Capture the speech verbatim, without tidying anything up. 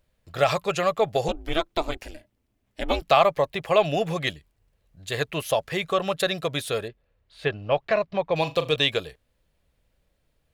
ଗ୍ରାହକ ଜଣକ ବହୁତ ବିରକ୍ତ ହୋଇଥିଲେ, ଏବଂ ତା'ର ପ୍ରତିଫଳ ମୁଁ ଭୋଗିଲି, ଯେହେତୁ ସଫେଇ କର୍ମଚାରୀଙ୍କ ବିଷୟରେ ସେ ନକାରାତ୍ମକ ମନ୍ତବ୍ୟ ଦେଇଗଲେ।